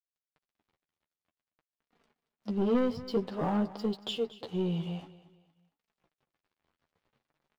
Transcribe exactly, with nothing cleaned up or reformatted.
двести двадцать четыре